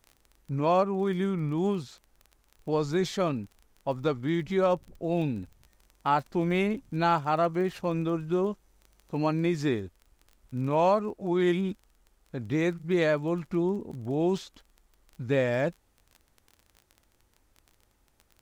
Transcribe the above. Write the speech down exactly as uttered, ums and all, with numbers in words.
nor will you lose possession of the beauty of own. আর তুমি না হারাবে সৌন্দর্য তোমার নিজের। Nor will death be able to boast that